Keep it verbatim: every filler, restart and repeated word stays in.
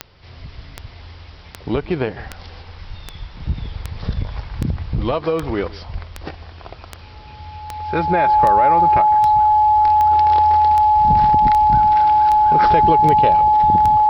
Looky there. Love those wheels. Says NASCAR right on the tires. Let's take a look in the cab.